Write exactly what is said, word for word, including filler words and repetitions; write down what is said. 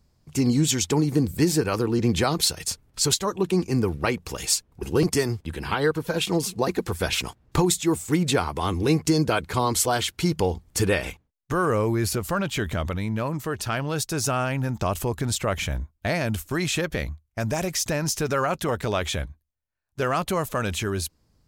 LinkedIn users don't even visit other leading job sites. So start looking in the right place. With LinkedIn, you can hire professionals like a professional. Post your free job on linkedin dot com slash people today. Burrow is a furniture company known for timeless design and thoughtful construction, and free shipping, and that extends to their outdoor collection. Their outdoor furniture is